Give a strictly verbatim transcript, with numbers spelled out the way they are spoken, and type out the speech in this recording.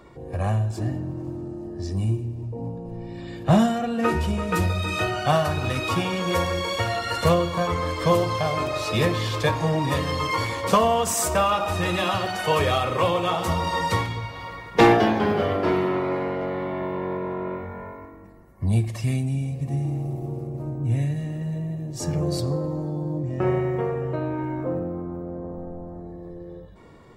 razem z nim. Arlekinie, Arlekinie, kto tak kochać jeszcze umie? To ostatnia twoja rola. Nikt jej nigdy nie zrozumie.